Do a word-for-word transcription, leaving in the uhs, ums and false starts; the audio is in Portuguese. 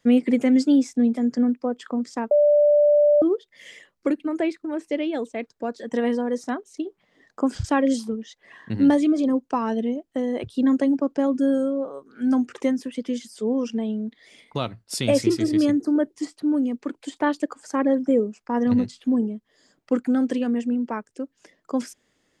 Também acreditamos nisso, no entanto, tu não te podes confessar Jesus porque não tens como aceder a ele, certo? Podes, através da oração, sim, confessar a Jesus. Uhum. Mas imagina, o padre uh, aqui não tem o papel de... não pretende substituir Jesus, nem... Claro, sim, é sim, simplesmente sim, sim, sim. uma testemunha, porque tu estás a confessar a Deus. O padre é uma uhum. testemunha, porque não teria o mesmo impacto confessar